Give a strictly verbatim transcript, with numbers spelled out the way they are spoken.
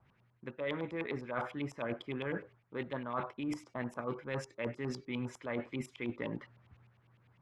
The perimeter is roughly circular, with the northeast and southwest edges being slightly straightened.